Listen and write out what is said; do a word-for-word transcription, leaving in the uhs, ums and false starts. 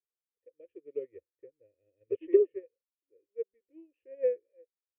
מה שזה לא יהיה, כן? זה בידור ש... זה בידור ש...